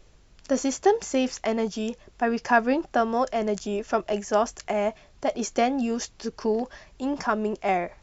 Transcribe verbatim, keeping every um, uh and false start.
the system saves energy by recovering thermal energy from exhaust air that is then used to cool incoming air